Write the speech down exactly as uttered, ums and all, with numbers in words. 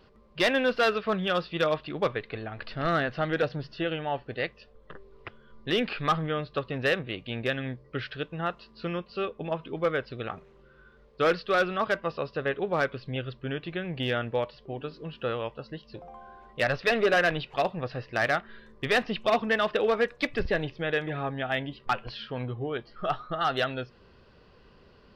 Ganon ist also von hier aus wieder auf die Oberwelt gelangt. Ah, jetzt haben wir das Mysterium aufgedeckt. Link, machen wir uns doch denselben Weg, den Ganon bestritten hat, zunutze, um auf die Oberwelt zu gelangen. Solltest du also noch etwas aus der Welt oberhalb des Meeres benötigen, gehe an Bord des Bootes und steuere auf das Licht zu. Ja, das werden wir leider nicht brauchen. Was heißt leider? Wir werden es nicht brauchen, denn auf der Oberwelt gibt es ja nichts mehr, denn wir haben ja eigentlich alles schon geholt. Haha, wir haben das